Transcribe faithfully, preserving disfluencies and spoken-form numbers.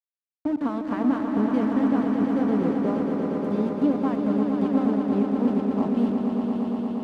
通常海马逐渐身上橘色的尾端及硬化成棘状的皮肤以逃避。